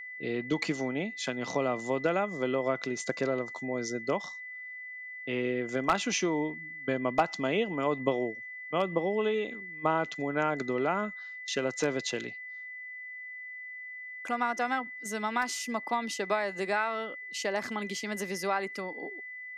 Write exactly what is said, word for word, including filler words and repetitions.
דו-כיווני, שאני יכול לעבוד עליו, ולא רק להסתכל עליו כמו איזה דוח, ומשהו שהוא במבט מהיר מאוד ברור. מאוד ברור לי מה התמונה הגדולה של הצוות שלי. כלומר, אתה אומר, זה ממש מקום שבו האתגר של איך מנגישים את זה ויזואלית, הוא,